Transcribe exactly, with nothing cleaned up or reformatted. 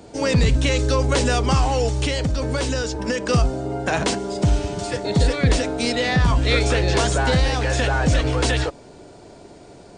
When they can't gorilla, my whole camp gorillas, nigga. check, check, check it out. Check my style. Check, check, check.